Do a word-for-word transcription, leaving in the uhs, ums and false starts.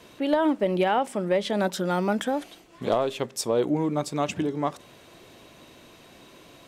Spieler? Wenn ja, von welcher Nationalmannschaft? Ja, ich habe zwei U N O-Nationalspiele gemacht.